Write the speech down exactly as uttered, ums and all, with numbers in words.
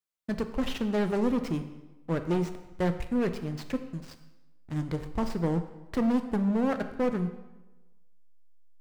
and to question their validity, or at least their purity and strictness, and if possible, to make them more accordant